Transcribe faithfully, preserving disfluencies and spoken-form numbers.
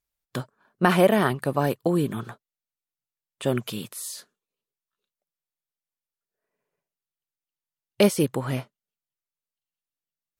katto, mä heräänkö vai uinun. John Keats. Esipuhe.